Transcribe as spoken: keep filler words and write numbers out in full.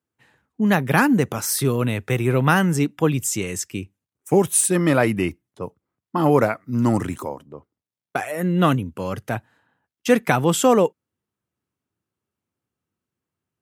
Una grande passione per i romanzi polizieschi. Forse me l'hai detto, ma ora non ricordo. Beh, non importa. Cercavo solo